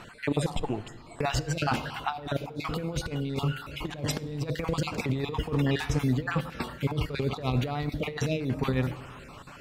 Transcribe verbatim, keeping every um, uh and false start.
hemos hecho mucho. Gracias a, a la apoyo que hemos tenido y la experiencia que hemos adquirido por medio de Semillero, hemos podido crear ya empresa y poder